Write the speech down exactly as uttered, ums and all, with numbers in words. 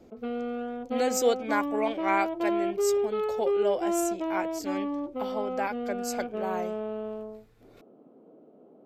Na zawtnak ruangah kan in chawn khawh lo a si ahcun aho dah kan sak lai?